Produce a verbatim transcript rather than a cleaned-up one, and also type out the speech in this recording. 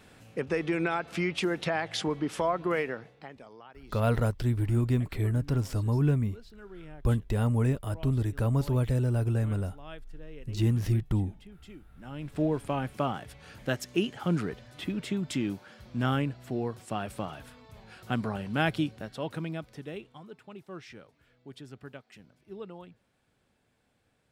If they do not, future attacks will be far greater and a lot easier. काल रात्री video game खेळणं तर जमवलं मी, पण त्यामुळे आतून रिकामच वाटायला लागलाय मला. जेन झी to nine four five five. That's eight hundred two two two nine four five five. I'm Brian Mackey. That's all coming up today on the twenty-first Show, which is a production of Illinois